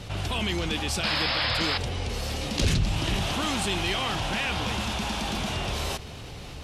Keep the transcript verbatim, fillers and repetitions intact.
Call me when they decide to get back to it. Bruising the arm badly.